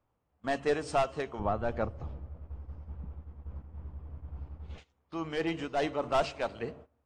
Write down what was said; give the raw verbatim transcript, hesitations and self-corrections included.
मैं तेरे साथ एक वादा करता हूं, तू मेरी जुदाई बर्दाश्त कर ले,